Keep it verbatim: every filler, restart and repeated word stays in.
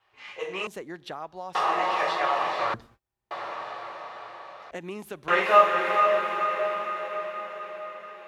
It means that your job loss didn't catch you off guard. It means the breakup